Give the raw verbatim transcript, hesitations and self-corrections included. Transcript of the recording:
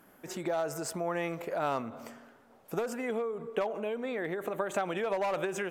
With you guys this morning. Um, for those of you who don't know me or here for the first time, we do have a lot of visitors